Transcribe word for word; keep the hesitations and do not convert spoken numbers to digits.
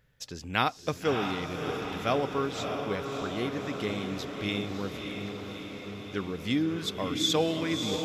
is not affiliated with the developers who have created the games being reviewed. The reviews are solely the